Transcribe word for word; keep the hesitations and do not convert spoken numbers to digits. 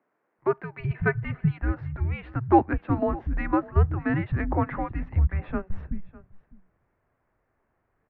But to be effective leaders, to reach the top echelons, they must learn to manage and control this impatience.